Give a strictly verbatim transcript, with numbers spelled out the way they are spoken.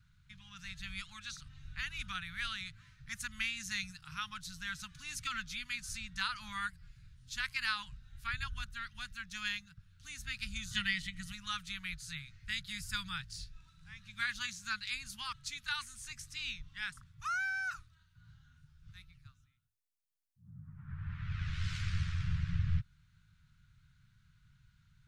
people with H I V, or just anybody, really. It's amazing how much is there. So please go to G M H C dot org, check it out, find out what they're what they're doing. Please make a huge donation because we love G M H C. Thank you so much. And congratulations on AIDS Walk two thousand sixteen. Yes. Woo! Thank you, Kelsey.